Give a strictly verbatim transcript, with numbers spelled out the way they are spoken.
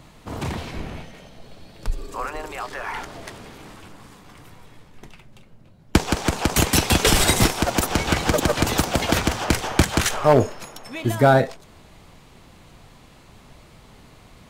Got an enemy out there. Oh, this guy.